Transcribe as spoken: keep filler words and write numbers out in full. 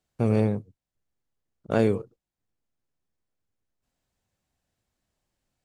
تمام. ايوه.